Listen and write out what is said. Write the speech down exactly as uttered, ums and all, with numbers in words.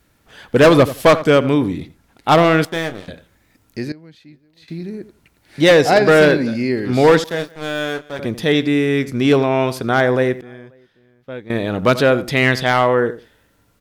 But that was a fucked up movie. I don't understand that. Is it when she cheated? Yes, I haven't seen it in years. Morris Chestnut, fucking Taye Diggs, Neil Long, Sanaa Lathan, fucking, and a bunch of other, Terrence Howard.